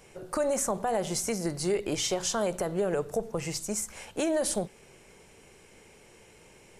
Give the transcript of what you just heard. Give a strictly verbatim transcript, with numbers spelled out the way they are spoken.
Connaissant pas la justice de Dieu et cherchant à établir leur propre justice, ils ne sont